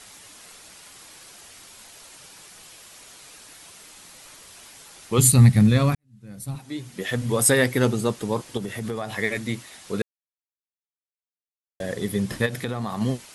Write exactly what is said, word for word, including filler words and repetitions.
بص، انا كان ليا واحد صاحبي بيحب وسايا كده بالظبط، برضه بيحب بقى الحاجات دي، وده ايفنتات كده معمول